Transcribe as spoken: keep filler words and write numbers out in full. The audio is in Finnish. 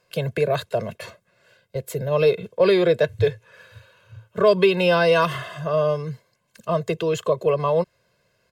pirahtanut. Että sinne oli, oli yritetty Robinia ja ähm, Antti Tuiskoa kuulemma